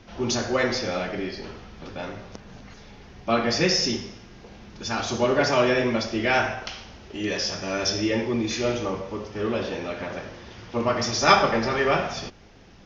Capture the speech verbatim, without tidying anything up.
conseqüència de la crisi, per tant. Pel que sé, sí. Suposo que s'hauria d'investigar i de decidir en condicions, no pot fer-ho la gent del carrer. Però pel que se sap, pel que ens ha arribat, sí.